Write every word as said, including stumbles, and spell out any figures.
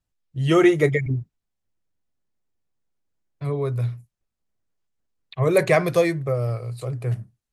يوري جاجارين. هو ده. هقول لك يا عم طيب، آه، سؤال تاني.